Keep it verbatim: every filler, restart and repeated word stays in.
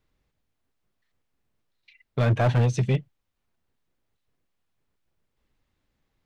لا، انت عارف انا نفسي في ايه؟